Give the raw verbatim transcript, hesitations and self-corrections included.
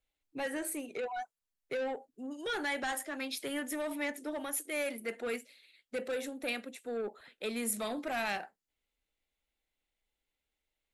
Mas assim, eu, eu. Mano, aí basicamente tem o desenvolvimento do romance deles. Depois, depois de um tempo, tipo, eles vão pra.